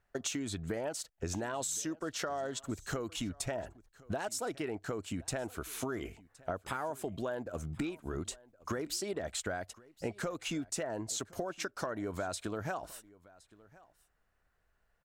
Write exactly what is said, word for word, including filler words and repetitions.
Choose Advanced is now supercharged with C O Q ten. That's like getting C O Q ten for free. Our powerful blend of beetroot, grapeseed extract, and C O Q ten supports your cardiovascular health.